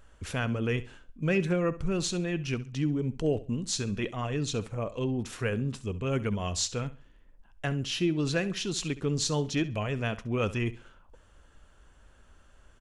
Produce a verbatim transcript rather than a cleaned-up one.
family made her a personage of due importance in the eyes of her old friend the burgomaster, and she was anxiously consulted by that worthy